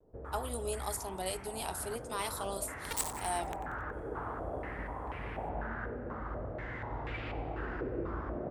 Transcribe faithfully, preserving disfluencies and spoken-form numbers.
اول يومين اصلا بلاقي الدنيا قفلت معايا خلاص. آه